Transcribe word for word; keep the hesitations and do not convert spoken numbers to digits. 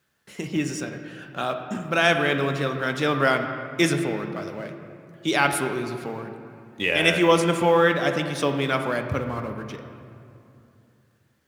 He is a center. Uh, but I have Randle and Jaylen Brown. Jaylen Brown is a forward, by the way. He absolutely is a forward. Yeah. And if he wasn't a forward, I think you sold me enough where I'd put him on over Jay.